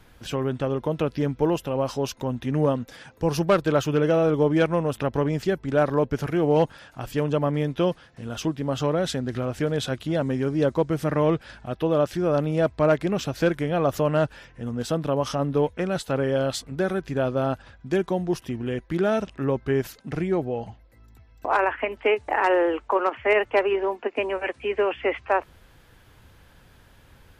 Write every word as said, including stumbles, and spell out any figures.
Solventado el contratiempo, los trabajos continúan. Por su parte, la subdelegada del Gobierno en nuestra provincia, Pilar López Riobó, hacía un llamamiento en las últimas horas, en declaraciones aquí a Mediodía Cope Ferrol, a toda la ciudadanía para que no se acerquen a la zona en donde están trabajando en las tareas de retirada del combustible. Pilar López Riobó. A la gente, al conocer que ha habido un pequeño vertido, se está